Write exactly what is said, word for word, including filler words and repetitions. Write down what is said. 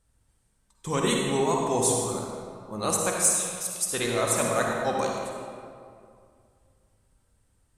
Торік була посуха. У нас так спостерігався брак опадів.